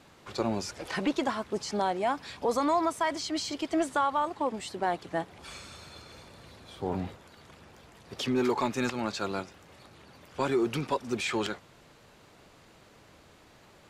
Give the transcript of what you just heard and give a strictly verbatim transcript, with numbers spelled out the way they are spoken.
Kurtaramazdık. E, tabii ki de haklı Çınar ya. Ozan olmasaydı şimdi şirketimiz davalık olmuştu belki de. Sorma. E, kim bilir lokantayı ne zaman açarlardı? Var ya ödüm patladı bir şey olacak.